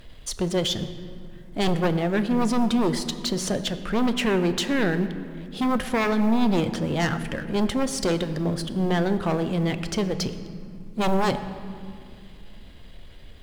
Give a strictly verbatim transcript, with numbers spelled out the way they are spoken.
disposition, and whenever he was induced to such a premature return, he would fall immediately after into a state of the most melancholy inactivity, in which